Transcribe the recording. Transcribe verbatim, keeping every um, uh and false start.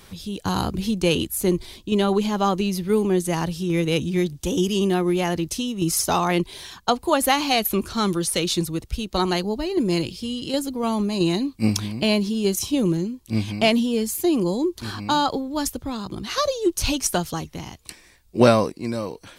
he um, he dates. And, you know, we have all these rumors out here that you're dating a reality T V star. And, of course, I had some conversations with people. I'm like, well, wait a minute. He is a grown man, mm-hmm. and he is human, mm-hmm. and he is single. Mm-hmm. Uh, what's the problem? How do you take stuff like that? Well, you know,